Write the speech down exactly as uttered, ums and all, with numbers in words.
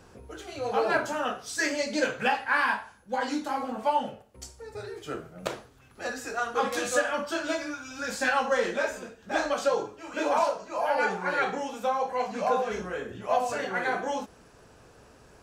What you mean you I'm not trying to sit here and get a black eye while you talk on the phone. Man, I thought you were tripping, man. Man, just sit down. I'm just saying, I'm just look, listen, I'm ready. Listen, look at my shoulder. You, you, all, you always I got, ready. I got bruises all across me. You always ready. You always saying, ready. I got bruises.